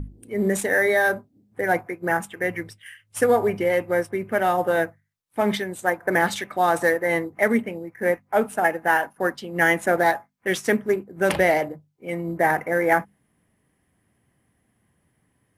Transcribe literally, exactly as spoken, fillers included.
in this area, they like big master bedrooms. So what we did was we put all the functions like the master closet and everything we could outside of that fourteen nine so that there's simply the bed in that area.